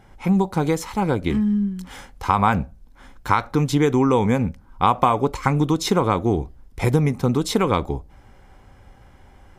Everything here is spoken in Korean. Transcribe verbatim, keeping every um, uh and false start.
행복하게 살아가길. 음. 다만 가끔 집에 놀러 오면 아빠하고 당구도 치러 가고 배드민턴도 치러 가고